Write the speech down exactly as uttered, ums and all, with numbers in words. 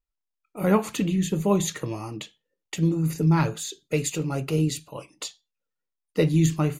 I often use a voice command to move the mouse based on my gaze point, then use my